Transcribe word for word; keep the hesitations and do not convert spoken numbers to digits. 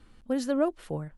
What is the rope for?